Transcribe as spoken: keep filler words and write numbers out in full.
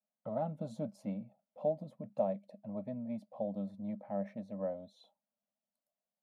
Around Vazudzi, polders were diked and within these polders new parishes arose.